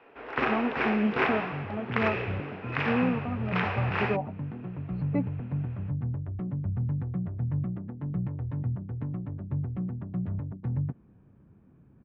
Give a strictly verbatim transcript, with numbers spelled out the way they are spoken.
なんかめっちゃ話が理由わからなかったけど、スペック